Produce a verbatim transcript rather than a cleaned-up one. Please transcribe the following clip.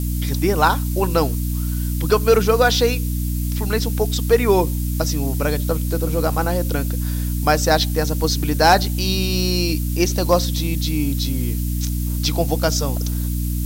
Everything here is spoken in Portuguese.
perder lá ou não. Porque o primeiro jogo eu achei o Fluminense um pouco superior. Assim, o Bragantino tava tentando jogar mais na retranca. Mas você acha que tem essa possibilidade? E esse negócio de, de, de, de convocação?